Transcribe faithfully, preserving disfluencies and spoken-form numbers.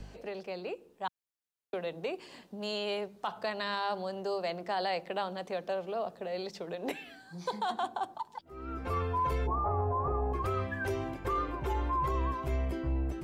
ఏప్రిల్కి వెళ్ళి చూడండి. మీ పక్కన ముందు వెనకాల ఎక్కడ ఉన్న థియేటర్లో అక్కడ వెళ్ళి చూడండి.